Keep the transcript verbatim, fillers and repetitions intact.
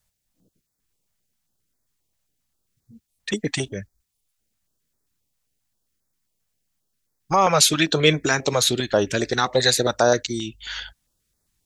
ठीक है ठीक है। हाँ, मसूरी तो मेन प्लान तो मसूरी का ही था, लेकिन आपने जैसे बताया कि